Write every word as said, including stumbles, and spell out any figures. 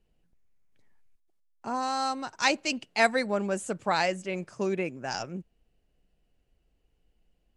Um, I think everyone was surprised, including them.